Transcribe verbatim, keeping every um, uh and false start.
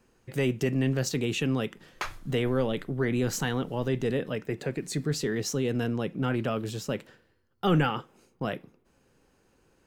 They did an investigation, like they were like radio silent while they did it. Like they took it super seriously. And then like Naughty Dog was just like, oh, nah, like